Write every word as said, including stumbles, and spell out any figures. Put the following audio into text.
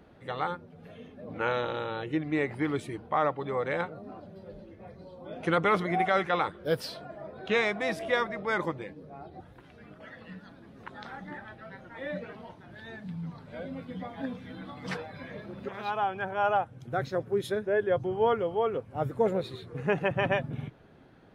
καλά, να γίνει μια εκδήλωση πάρα πολύ ωραία και να περάσουμε γενικά όλοι καλά. Έτσι. Και εμείς και αυτοί που έρχονται. Μια χαρά, μια χαρά. Εντάξει, από πού είσαι? Τέλεια, από Βόλο, Βόλο. Α, δικός μας είσαι.